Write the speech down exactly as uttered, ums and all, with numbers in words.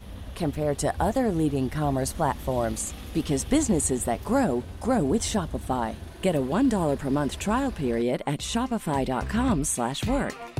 compared to other leading commerce platforms. Because businesses that grow, grow with Shopify. Get a one dollar per month trial period at shopify dot com slash work.